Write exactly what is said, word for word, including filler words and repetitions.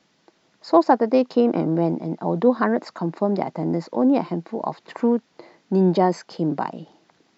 so Saturday came and went and although hundreds confirmed their attendance only a handful of true ninjas came by